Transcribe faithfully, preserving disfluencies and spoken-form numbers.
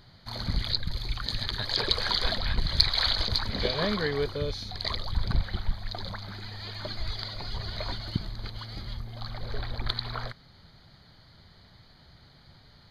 He got angry with us.